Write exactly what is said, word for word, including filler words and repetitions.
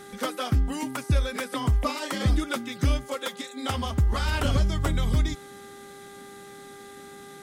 Cause the roof is ceiling is on fire. And you looking good for the getting, I'm a rider. Whether in the hoodie